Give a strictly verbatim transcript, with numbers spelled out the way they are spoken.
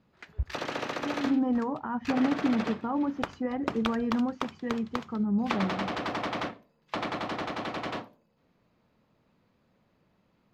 Gimeno a affirmé qu'il n'était pas homosexuel et voyait l'homosexualité comme mauvaise.